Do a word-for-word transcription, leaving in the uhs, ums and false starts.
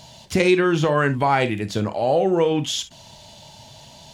Spectators are invited. It's an all roads